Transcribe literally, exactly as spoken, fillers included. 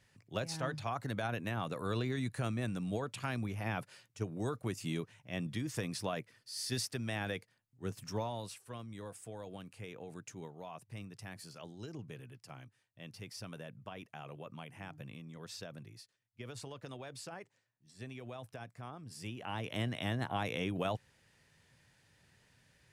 Let's yeah. start talking about it now. The earlier you come in, the more time we have to work with you and do things like systematic withdrawals from your four oh one k over to a Roth, paying the taxes a little bit at a time, and take some of that bite out of what might happen in your seventies. Give us a look on the website, zinnia wealth dot com, Z I N N I A Wealth.